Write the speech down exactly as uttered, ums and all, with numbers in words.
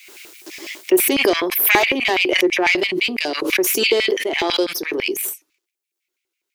The single, Friday Night at the Drive-In Bingo, preceded the album's release.